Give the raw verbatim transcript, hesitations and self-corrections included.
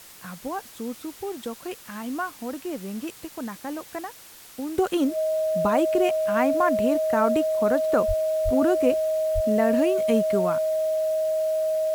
ᱟᱵᱚᱣᱟᱜ ᱥᱩᱨᱥᱩᱯᱩᱨ ᱡᱚᱠᱷᱮᱡ ᱟᱭᱢᱟ ᱦᱚᱲᱜᱮ ᱨᱮᱸᱜᱮᱡ ᱛᱮᱠᱚ ᱱᱟᱠᱟᱞᱚᱜ ᱠᱟᱱᱟ ᱩᱱᱫᱚ ᱤᱧ ᱵᱟᱭᱤᱠ ᱨᱮ ᱟᱭᱢᱟ ᱰᱷᱮᱨ ᱠᱟᱹᱣᱰᱤ ᱠᱷᱚᱨᱚᱪ ᱫᱚ ᱯᱩᱨᱟᱹᱜᱮ ᱞᱟᱹᱲᱦᱟᱹᱭᱤᱧ ᱟᱹᱭᱠᱟᱹᱣᱟ ᱾